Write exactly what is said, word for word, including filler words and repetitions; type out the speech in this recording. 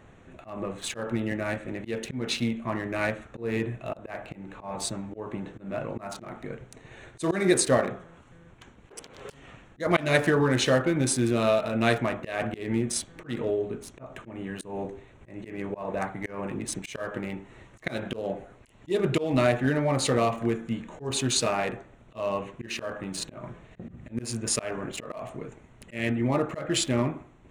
um, of sharpening your knife. And if you have too much heat on your knife blade, uh, that can cause some warping to the metal, and that's not good. So we're going to get started. Got my knife here we're going to sharpen. This is a, a knife my dad gave me. It's pretty old. It's about twenty years old, and he gave me a while back ago, and it needs some sharpening. It's kind of dull. If you have a dull knife, you're going to want to start off with the coarser side of your sharpening stone. And this is the side we're going to start off with. And you want to prep your stone